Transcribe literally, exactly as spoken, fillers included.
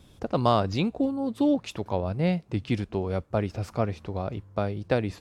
ただまあ人工の臓器とかはね、できるとやっぱり助かる人がいっぱいいたりす